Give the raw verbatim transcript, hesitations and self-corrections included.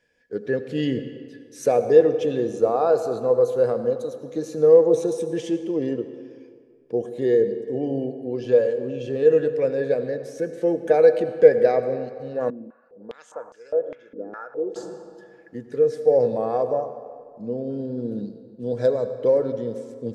Eu tenho que saber utilizar essas novas ferramentas, porque senão eu vou ser substituído. Porque o, o, o engenheiro de planejamento sempre foi o cara que pegava um, uma massa grande de dados e transformava num, num relatório de um